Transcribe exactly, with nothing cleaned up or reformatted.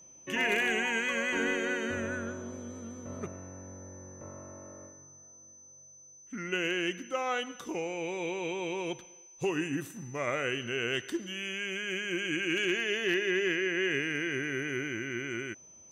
Leg dein Kopf auf meine Knie.